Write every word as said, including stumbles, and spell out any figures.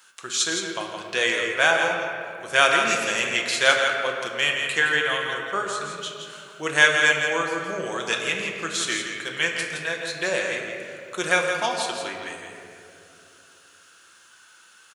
pursuit on the day of battle, without anything except what the men carried on their persons, would have been worth more than any pursuit commenced the next day could have possibly been.